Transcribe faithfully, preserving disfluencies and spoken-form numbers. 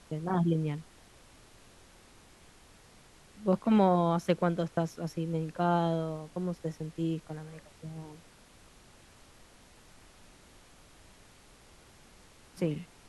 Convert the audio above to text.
nada es lineal. ¿Vos cómo hace cuánto estás así medicado? ¿Cómo te sentís con la medicación? Sí.